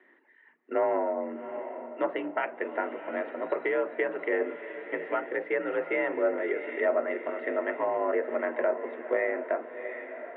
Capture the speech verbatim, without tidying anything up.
no, no se impacten tanto con eso, ¿no? Porque yo pienso que mientras van creciendo recién, bueno, ellos ya van a ir conociendo mejor, ya se van a enterar por su cuenta.